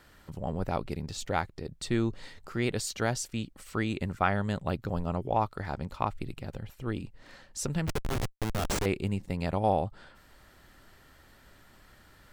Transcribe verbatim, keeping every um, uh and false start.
One, without getting distracted. Two, create a stress-free environment like going on a walk or having coffee together. Three, sometimes people do not say anything at all.